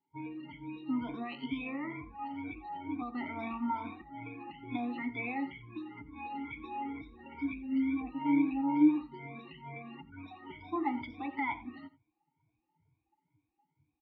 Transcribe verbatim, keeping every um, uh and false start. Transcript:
Move it right here. A little bit around my nose right there. Okay, just like that.